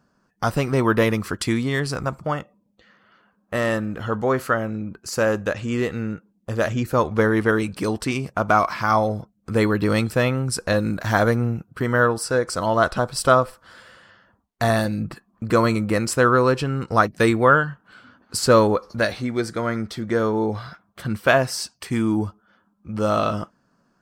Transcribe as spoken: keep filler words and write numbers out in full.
I think they were dating for two years at that point. And her boyfriend said that he didn't, that he felt very, very guilty about how they were doing things and having premarital sex and all that type of stuff and going against their religion like they were. So that he was going to go confess to the